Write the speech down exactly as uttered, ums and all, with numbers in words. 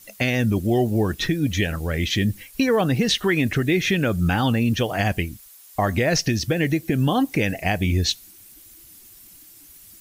and the World War Two generation here on the history and tradition of Mount Angel Abbey. Our guest is Benedictine monk and Abbey historian